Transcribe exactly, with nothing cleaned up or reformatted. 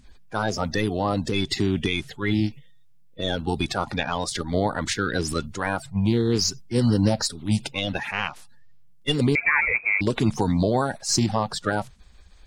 guys on day one, day two, day three, and we'll be talking to Alistair more, I'm sure, as the draft nears in the next week and a half. In the meantime, looking for more Seahawks draft